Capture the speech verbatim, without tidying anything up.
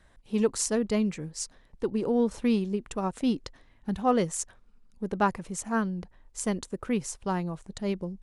He looked so dangerous that we all three leaped to our feet, and Hollis, with the back of his hand, sent the crease flying off the table.